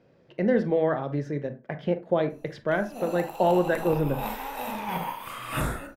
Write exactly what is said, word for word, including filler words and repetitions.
And there's more, obviously, that I can't quite express, but like all of that goes into